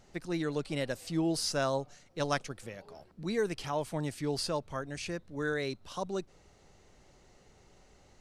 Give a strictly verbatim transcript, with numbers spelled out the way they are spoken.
Typically, you're looking at a fuel cell electric vehicle. We are the California Fuel Cell Partnership. We're a public